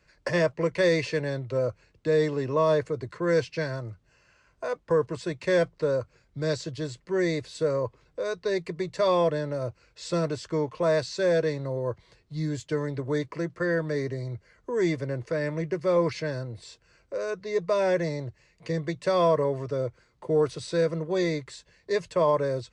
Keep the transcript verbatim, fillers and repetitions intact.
application in the daily life of the Christian. I purposely kept the messages brief so uh, they could be taught in a Sunday school class setting or used during the weekly prayer meeting or even in family devotions. Uh, the abiding can be taught over the course of seven weeks if taught as